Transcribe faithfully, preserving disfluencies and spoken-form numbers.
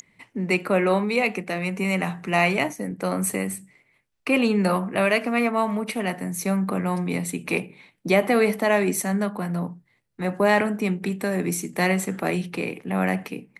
de Colombia, que también tiene las playas. Entonces, qué lindo. La verdad que me ha llamado mucho la atención Colombia, así que ya te voy a estar avisando cuando me pueda dar un tiempito de visitar ese país que la verdad que